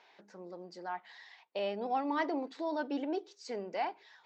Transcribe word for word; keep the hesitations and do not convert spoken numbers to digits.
katılımcılar. Eee, normalde mutlu olabilmek için de